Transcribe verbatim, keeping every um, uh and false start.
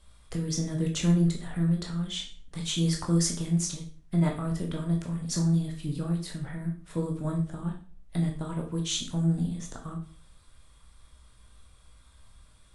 There is another turning to the Hermitage, that she is close against it, and that Arthur Donnithorne is only a few yards from her, full of one thought, and a thought of which she only is the object.